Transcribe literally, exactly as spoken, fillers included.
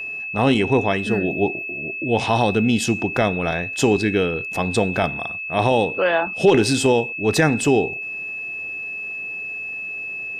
然后也会怀疑说我、嗯、我我我好好的秘书不干，我来做这个房仲干嘛？然后对啊，或者是说我这样做